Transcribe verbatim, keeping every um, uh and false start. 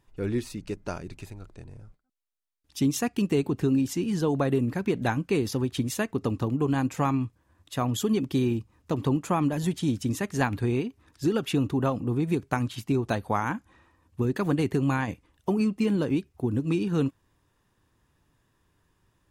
열릴 수 있겠다 이렇게 생각되네요. Chính sách kinh tế của thượng nghị sĩ Joe Biden khác biệt đáng kể so với chính sách của Tổng thống Donald Trump. Trong suốt nhiệm kỳ, Tổng thống Trump đã duy trì chính sách giảm thuế, giữ lập trường thụ động đối với việc tăng chi tiêu tài khóa. Với các vấn đề thương mại, ông ưu tiên lợi ích của nước Mỹ hơn